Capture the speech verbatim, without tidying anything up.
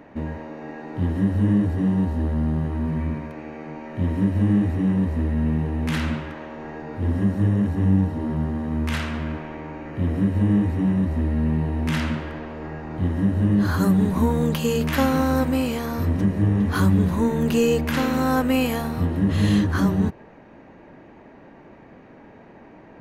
हम होंगे कामयाब, हम होंगे कामयाब, हम